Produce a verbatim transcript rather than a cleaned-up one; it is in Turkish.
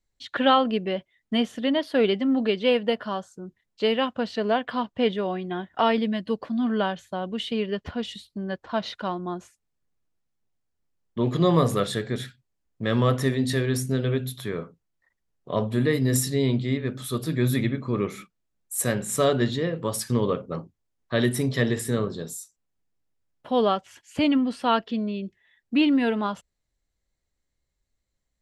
Kral gibi. Nesrine söyledim bu gece evde kalsın. Cerrahpaşalar kahpece oynar. Aileme dokunurlarsa bu şehirde taş üstünde taş kalmaz. Dokunamazlar Şakır. Memati evin çevresinde nöbet tutuyor. Abdüley Nesrin yengeyi ve pusatı gözü gibi korur. Sen sadece baskına odaklan. Halit'in kellesini alacağız. Polat, senin bu sakinliğin. Bilmiyorum